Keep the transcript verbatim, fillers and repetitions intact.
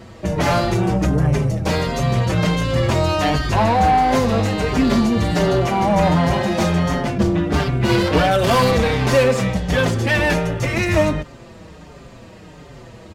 land. And all of you for all. Well, loneliness just can't